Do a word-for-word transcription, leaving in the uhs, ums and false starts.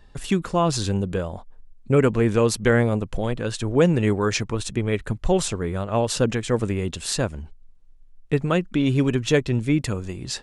a few clauses in the bill, notably those bearing on the point as to when the new worship was to be made compulsory on all subjects over the age of seven. It might be he would object and veto these,